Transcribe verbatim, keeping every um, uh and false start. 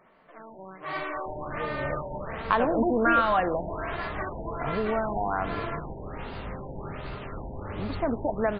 الو انت معه ولا هو مش بشكل